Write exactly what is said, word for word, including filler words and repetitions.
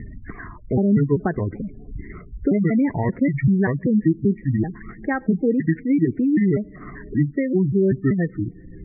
और उनको पता थे। तो मैंने आखिर लाइक उनसे पूछ लिया कि आपको पूरी हिस्ट्री लिखी हुई है, इससे वो जोर से हंसी।